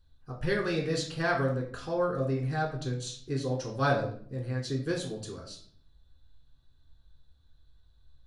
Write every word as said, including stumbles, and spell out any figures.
Apparently in this cavern the color of the inhabitants is ultraviolet and hence invisible to us.